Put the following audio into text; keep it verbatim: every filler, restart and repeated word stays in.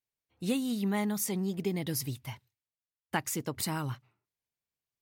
Její jméno se nikdy nedozvíte. Tak si to přála.